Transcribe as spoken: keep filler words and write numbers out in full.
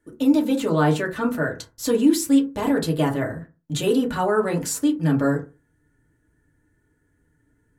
Individualize your comfort so you sleep better together. J D Power ranks Sleep Number